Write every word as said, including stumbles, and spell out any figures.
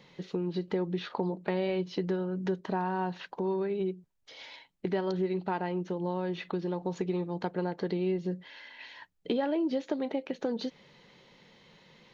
assim, de ter o bicho como pet, do, do tráfico e, e delas irem parar em zoológicos e não conseguirem voltar para a natureza. E além disso, também tem a questão de